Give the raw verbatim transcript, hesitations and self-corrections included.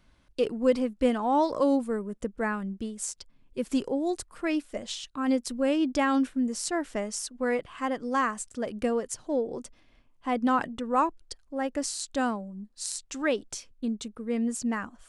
It would have been all over with the brown beast if the old crayfish, on its way down from the surface where it had at last let go its hold, had not dropped like a stone straight into Grim's mouth.